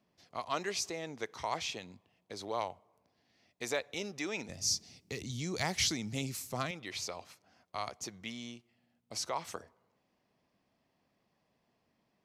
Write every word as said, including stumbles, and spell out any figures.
Uh, understand the caution as well, is that in doing this, it, you actually may find yourself uh, to be a scoffer.